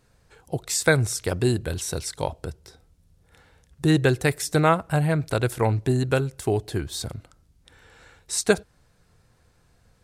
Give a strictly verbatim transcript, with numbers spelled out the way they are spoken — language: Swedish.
och Svenska Bibelsällskapet. Bibeltexterna är hämtade från Bibel tvåtusen. Stött